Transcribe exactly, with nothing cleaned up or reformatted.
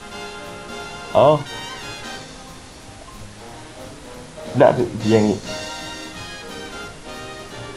اه لا يعني